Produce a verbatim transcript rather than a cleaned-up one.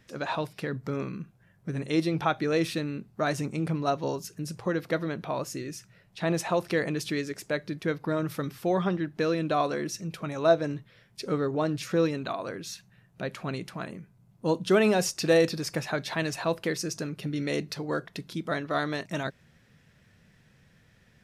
of a healthcare boom. With an aging population, rising income levels, and supportive government policies, China's healthcare industry is expected to have grown from four hundred billion dollars in twenty eleven to over one trillion dollars by twenty twenty. Well, joining us today to discuss how China's healthcare system can be made to work to keep our environment and our